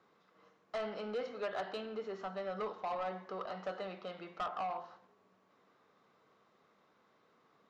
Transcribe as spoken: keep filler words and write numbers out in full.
And in this regard, I think this is something to look forward to and something we can be proud of.